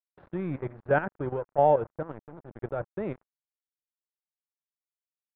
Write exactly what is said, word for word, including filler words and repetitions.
see exactly what Paul is telling Timothy, because I think